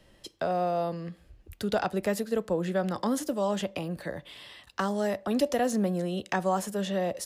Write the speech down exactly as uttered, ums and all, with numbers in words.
um, túto aplikáciu, ktorú používam, no ono sa to volalo, že Anchor, ale oni to teraz zmenili a volá sa to, že